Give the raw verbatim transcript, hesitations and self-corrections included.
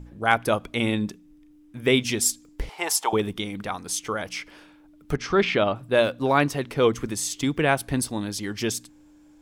wrapped up, and they just pissed away the game down the stretch. Patricia, the Lions head coach, with his stupid-ass pencil in his ear, just